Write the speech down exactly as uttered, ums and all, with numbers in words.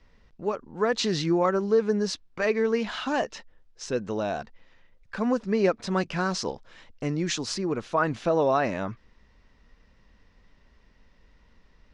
"What wretches you are to live in this beggarly hut," said the lad. "Come with me up to my castle, and you shall see what a fine fellow I am."